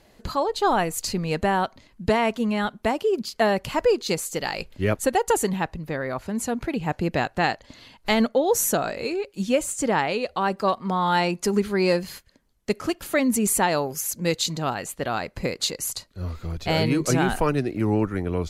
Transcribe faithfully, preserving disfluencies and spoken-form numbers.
Apologised to me about bagging out baggage, uh, cabbage yesterday. Yep. So that doesn't happen very often, so I'm pretty happy about that. And also, yesterday I got my delivery of the Click Frenzy sales merchandise that I purchased. Oh, God. And, are you, are you uh, finding that you're ordering a lot of